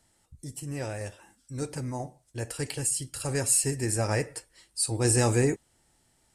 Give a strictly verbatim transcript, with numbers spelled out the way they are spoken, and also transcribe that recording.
Itinéraires, notamment la très classique traversée des arêtes, sont réservés